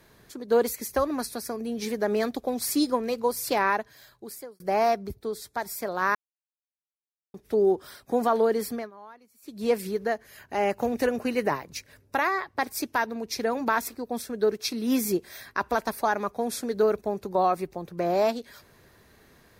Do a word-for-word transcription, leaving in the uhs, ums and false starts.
consumidores que estão numa situação de endividamento consigam negociar os seus débitos, parcelar com valores menores e seguir a vida é, com tranquilidade. Para participar do mutirão, basta que o consumidor utilize a plataforma consumidor ponto gov ponto br.